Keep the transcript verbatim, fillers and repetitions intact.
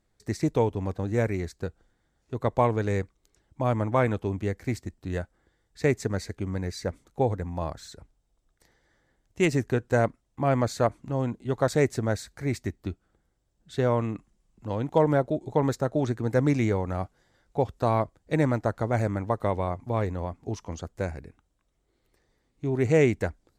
sitoutumaton järjestö, joka palvelee maailman vainotuimpia kristittyjä seitsemässäkymmenessä kohdemaassa. Tiesitkö, että maailmassa noin joka seitsemäs kristitty, se on noin kolmesataakuusikymmentä miljoonaa, kohtaa enemmän tai vähemmän vakavaa vainoa uskonsa tähden. Juuri heitä